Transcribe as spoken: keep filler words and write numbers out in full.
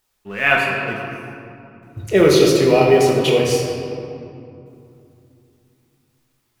Absolutely. It was just too obvious of a choice.